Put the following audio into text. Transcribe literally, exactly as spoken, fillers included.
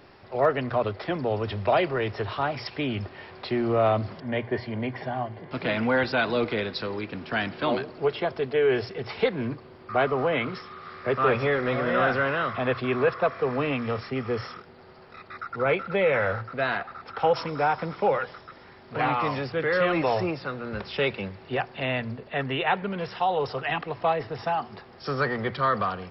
organ called a timbal, which vibrates at high speed to um, make this unique sound. Okay, and where is that located so we can try and film well, it? What you have to do is, it's hidden by the wings. Right oh, there. I hear it making oh, the yeah. noise right now. And if you lift up the wing, you'll see this right there. That. It's pulsing back and forth. Wow. And you can just the barely timbal. see something that's shaking. Yeah, and, and the abdomen is hollow, so it amplifies the sound. So it's like a guitar body.